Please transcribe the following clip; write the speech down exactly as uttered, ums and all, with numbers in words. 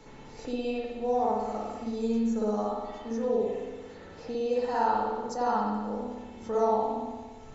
He worked in the room. He had jumped from